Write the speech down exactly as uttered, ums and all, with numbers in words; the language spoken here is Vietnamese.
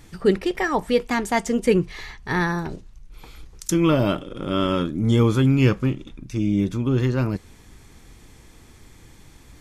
khuyến khích các học viên tham gia chương trình? À... Tức là uh, nhiều doanh nghiệp ấy, thì chúng tôi thấy rằng là